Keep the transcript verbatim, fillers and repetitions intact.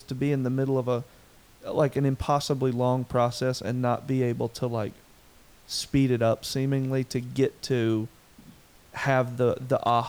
to be in the middle of a like an impossibly long process and not be able to like speed it up seemingly to get to have the the aha